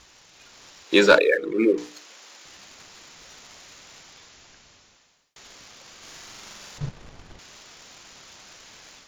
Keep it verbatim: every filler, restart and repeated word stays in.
يزعق يعني يموت.